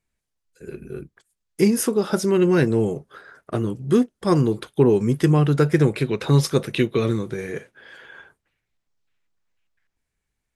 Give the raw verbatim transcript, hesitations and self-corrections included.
えー演奏が始まる前の、あの、物販のところを見て回るだけでも結構楽しかった記憶があるので、